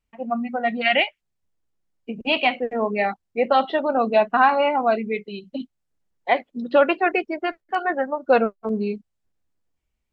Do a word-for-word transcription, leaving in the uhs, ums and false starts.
कि मम्मी को लगी अरे ये कैसे हो गया, ये तो अपशगुन हो गया, कहाँ है हमारी बेटी। छोटी छोटी चीजें तो मैं जरूर करूंगी।